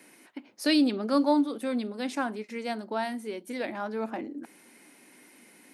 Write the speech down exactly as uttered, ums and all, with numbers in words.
哎，所以你们跟工作就是你们跟上级之间的关系基本上就是很